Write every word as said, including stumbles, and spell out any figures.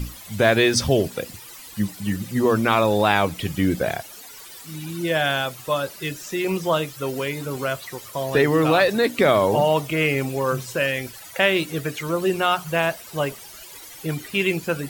That is holding. You, you, you are not allowed to do that. Yeah, but it seems like the way the refs were calling They were letting it go. All game were saying, hey, if it's really not that, like, impeding to the